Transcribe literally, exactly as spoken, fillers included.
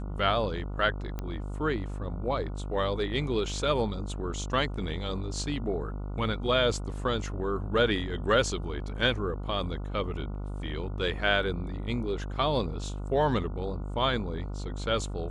Valley practically free from whites while the English settlements were strengthening on the seaboard. When at last the French were ready aggressively to enter upon the coveted field, they had in the English colonists formidable and finally successful